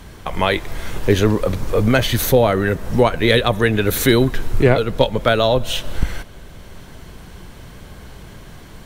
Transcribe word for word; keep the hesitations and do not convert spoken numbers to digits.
Mate, there's a, a, a massive fire in a, right at the other end of the field, yeah. At the bottom of Ballards.